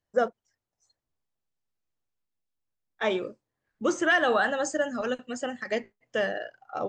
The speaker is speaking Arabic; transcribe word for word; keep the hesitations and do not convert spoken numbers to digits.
بالظبط. ايوه. بص بقى، لو انا مثلا هقول لك مثلا حاجات، آه، او